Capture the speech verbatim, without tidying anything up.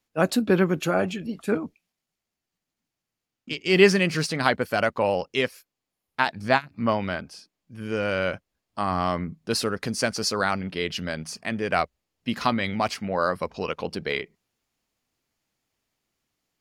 That's a bit of a tragedy too. It is an interesting hypothetical if at that moment the um, the sort of consensus around engagement ended up becoming much more of a political debate.